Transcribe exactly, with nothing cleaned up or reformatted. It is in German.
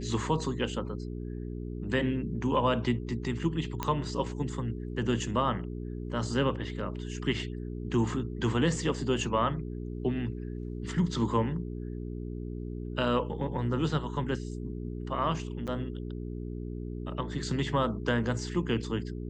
sofort zurückerstattet. Wenn du aber den, den, den Flug nicht bekommst aufgrund von der Deutschen Bahn, dann hast du selber Pech gehabt. Sprich, du, du verlässt dich auf die Deutsche Bahn, um einen Flug zu bekommen, äh, und, und dann wirst du einfach komplett verarscht und dann äh, kriegst du nicht mal dein ganzes Fluggeld zurück.